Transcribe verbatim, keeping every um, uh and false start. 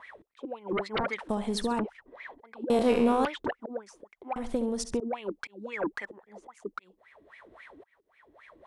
was ordered for his wife, and he had acknowledged at once that everything must be made to yield to that necessity.